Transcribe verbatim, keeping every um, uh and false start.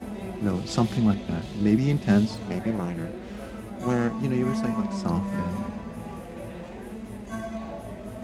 You know, something like that. Maybe intense, maybe minor, where, you know, you were saying like soften.